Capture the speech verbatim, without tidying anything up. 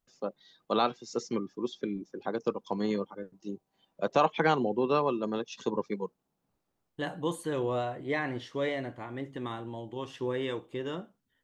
ولا عارف استثمر الفلوس في ال- في الحاجات الرقميه والحاجات دي. تعرف حاجه عن الموضوع ده ولا مالكش خبره فيه برضه؟ لا بص، هو يعني شوية أنا اتعاملت مع الموضوع شوية وكده.